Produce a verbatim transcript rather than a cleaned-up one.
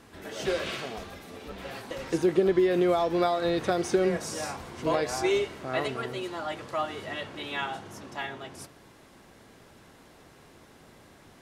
Is there going to be a new album out anytime soon? Yes. Yeah. Well, like, we, I think we're thinking that like it'll probably end up being out sometime in like